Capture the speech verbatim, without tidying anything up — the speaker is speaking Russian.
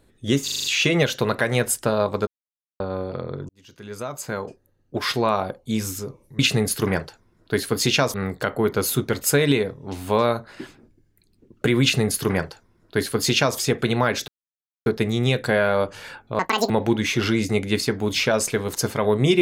Есть ощущение, что наконец-то вот эта диджитализация ушла из личный инструмент. То есть вот сейчас какой-то суперцели в привычный инструмент. То есть вот сейчас все понимают, что это не некая парадигма будущей жизни, где все будут счастливы в цифровом мире,